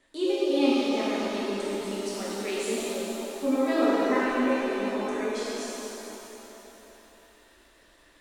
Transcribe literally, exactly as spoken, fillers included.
Even Anne had never been able to refuse much Grace anyway, for Marilla would have to make her no alterations.